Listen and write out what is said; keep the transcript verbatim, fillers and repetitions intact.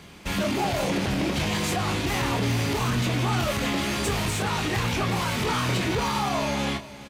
The wall, you can't stop now. Rock and roll, don't stop now. Come on, rock and roll.